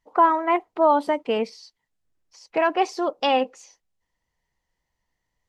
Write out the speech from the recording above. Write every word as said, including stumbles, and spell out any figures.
Con una esposa que es, creo que es su ex,